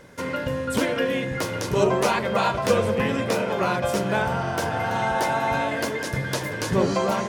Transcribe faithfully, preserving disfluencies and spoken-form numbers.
Swimming, but rock and rock, cause I'm really gonna rock tonight. But rock